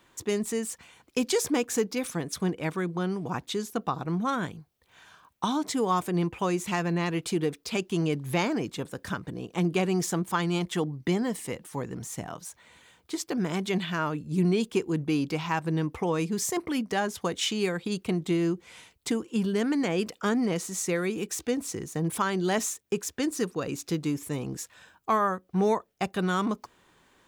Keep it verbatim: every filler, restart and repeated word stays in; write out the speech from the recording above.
expenses, it just makes a difference when everyone watches the bottom line. All too often, employees have an attitude of taking advantage of the company and getting some financial benefit for themselves. Just imagine how unique it would be to have an employee who simply does what she or he can do to eliminate unnecessary expenses and find less expensive ways to do things or more economical